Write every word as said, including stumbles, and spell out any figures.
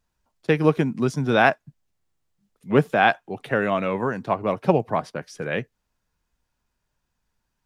take a look and listen to that. With that, we'll carry on over and talk about a couple prospects today.